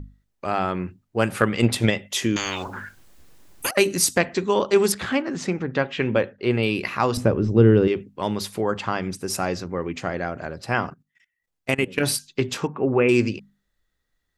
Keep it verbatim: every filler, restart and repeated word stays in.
um, went from intimate to quite the spectacle. It was kind of the same production, but in a house that was literally almost four times the size of where we tried out out of town. And it just, it took away the